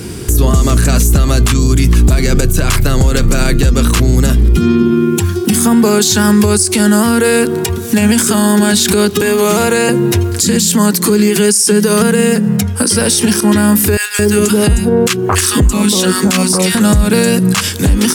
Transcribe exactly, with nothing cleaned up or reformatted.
تو همه خستم از دوریت، بگه به تختم آره بگه به خونه. میخوام باشم باز کنارت، نمیخوام اشکات بباره. چشمات کلی قصه داره، ازش میخونم فیلم داره. میخوام باشم باز کنارت، نمیخوام